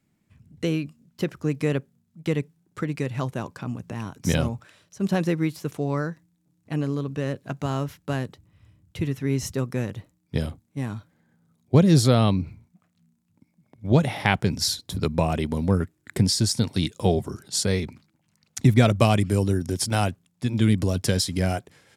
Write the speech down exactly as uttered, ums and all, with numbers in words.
they typically get a get a pretty good health outcome with that. Yeah. So sometimes they reach the four and a little bit above, but two to three is still good. Yeah. Yeah. What is um what happens to the body when we're consistently over? Say you've got a bodybuilder that's not didn't do any blood tests, you got